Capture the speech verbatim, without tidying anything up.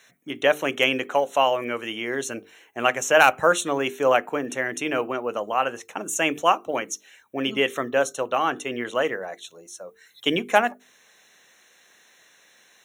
You definitely gained a cult following over the years. And and like I said, I personally feel like Quentin Tarantino went with a lot of this kind of the same plot points when he did From Dusk Till Dawn ten years later, actually. So can you kind of